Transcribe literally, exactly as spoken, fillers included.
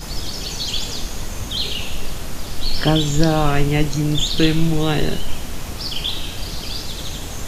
Казань, одиннадцатое мая.